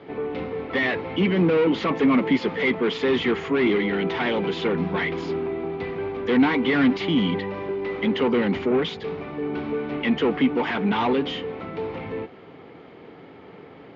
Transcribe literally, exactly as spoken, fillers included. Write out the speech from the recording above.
that even though something on a piece of paper says you're free or you're entitled to certain rights, they're not guaranteed until they're enforced, until people have knowledge,